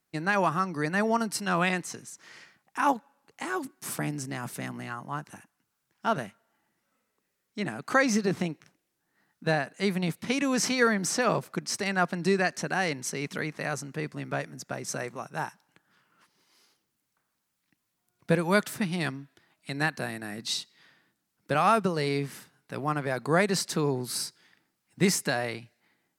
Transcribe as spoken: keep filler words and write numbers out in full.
and they were hungry and they wanted to know answers. Our, our friends and our family aren't like that, are they? You know, crazy to think that even if Peter was here himself, could stand up and do that today and see three thousand people in Bateman's Bay saved like that. But it worked for him in that day and age. But I believe that one of our greatest tools this day